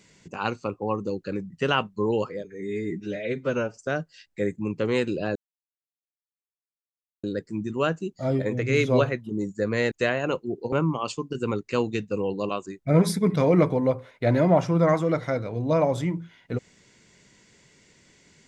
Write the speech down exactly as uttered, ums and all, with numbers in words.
انت عارفه الحوار ده، وكانت بتلعب بروح يعني. اللعيبه نفسها كانت منتميه للاهلي. لكن دلوقتي يعني ايوه انت جايب واحد بالظبط. من الزمان بتاع يعني، وامام عاشور ده زملكاوي جدا والله العظيم. انا لسه كنت هقول لك والله، يعني امام عاشور ده انا عايز اقول لك حاجه والله العظيم.